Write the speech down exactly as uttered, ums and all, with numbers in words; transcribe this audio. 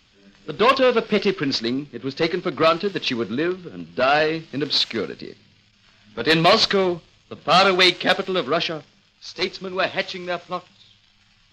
The daughter of a petty princeling, it was taken for granted that she would live and die in obscurity. But in Moscow, the faraway capital of Russia, statesmen were hatching their plots.